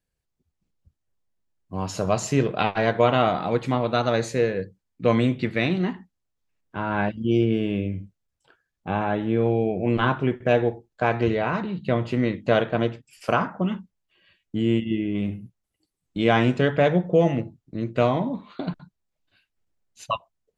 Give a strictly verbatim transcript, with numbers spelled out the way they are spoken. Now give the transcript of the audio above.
Nossa, vacilo. Aí agora a última rodada vai ser domingo que vem, né? Aí, aí o, o Napoli pega o Cagliari, que é um time teoricamente fraco, né? E, e a Inter pega o Como. Então,